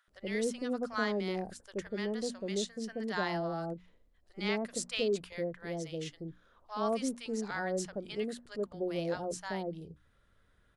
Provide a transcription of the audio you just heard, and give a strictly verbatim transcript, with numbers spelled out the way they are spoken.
the nursing of a climax, the tremendous omissions in the dialogue, the knack of stage characterization, all these things are in some inexplicable way outside me.